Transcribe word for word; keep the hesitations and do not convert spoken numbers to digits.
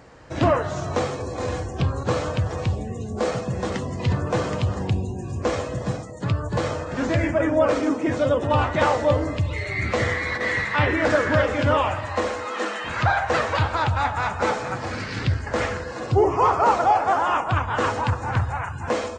First. Does anybody want a New Kids on the Block album? I hear they're breaking up.